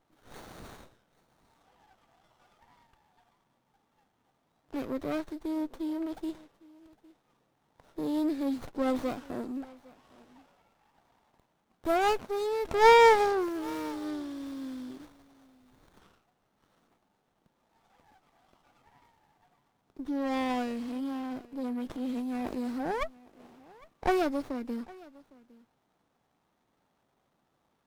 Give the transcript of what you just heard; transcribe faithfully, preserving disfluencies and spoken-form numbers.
Wait, what do I have to do to you, Mickey? Clean his gloves at home. Go clean your gloves! Do I hang out, do I make you hang out your heart? Oh yeah, that's what I do.